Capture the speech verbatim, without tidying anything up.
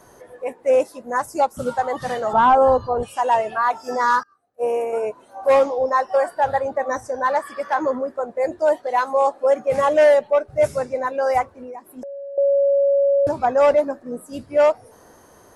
este gimnasio absolutamente renovado, con sala de máquinas, eh, con un alto estándar internacional, así que estamos muy contentos, esperamos poder llenarlo de deporte, poder llenarlo de actividad física, los valores, los principios.